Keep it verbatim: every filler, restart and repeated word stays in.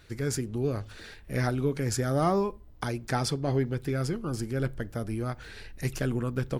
Así que sin duda es algo que se ha dado. Hay casos bajo investigación, así que la expectativa es que algunos de estos